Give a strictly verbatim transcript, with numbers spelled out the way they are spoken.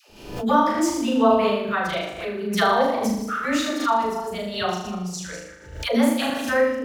Welcome to the Wellbeing Project, where we delve into crucial topics within the health industry. In this episode,